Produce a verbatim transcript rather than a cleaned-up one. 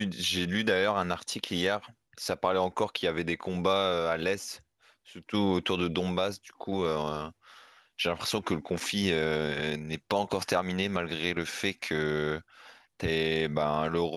J'ai lu d'ailleurs un article hier, ça parlait encore qu'il y avait des combats euh, à l'Est, surtout autour de Donbass. Du coup, euh, j'ai l'impression que le conflit euh, n'est pas encore terminé malgré le fait que t'es, ben, l'Europe